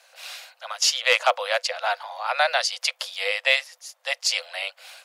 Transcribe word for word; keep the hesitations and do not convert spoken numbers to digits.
那么饲马较无遐食力吼，啊，咱若是即期诶咧咧种呢，